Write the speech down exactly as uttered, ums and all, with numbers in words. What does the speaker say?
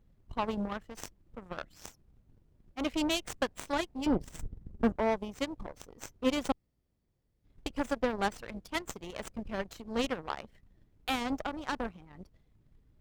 polymorphous perverse. And if he makes but slight use of all these impulses, it is because of their lesser intensity as compared to later life, and, on the other hand,